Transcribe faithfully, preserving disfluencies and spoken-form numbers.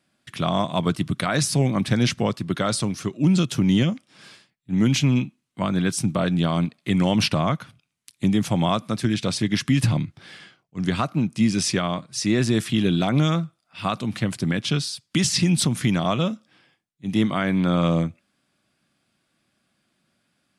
klar, aber die Begeisterung am Tennissport, die Begeisterung für unser Turnier in München war in den letzten beiden Jahren enorm stark. In dem Format natürlich, das wir gespielt haben. Und wir hatten dieses Jahr sehr, sehr viele lange, hart umkämpfte Matches bis hin zum Finale, in dem ein äh,